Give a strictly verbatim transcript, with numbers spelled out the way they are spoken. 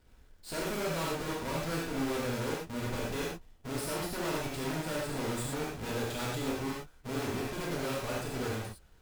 సరఫరా దారుతో కాంట్రాక్టు వివాదంలో ముడిపడితే మీ సంస్థ వారికి చెల్లించాల్సిన రుసుము లేదా ఛార్జీలకు మీరు వ్యక్తిగతంగా బాధ్యత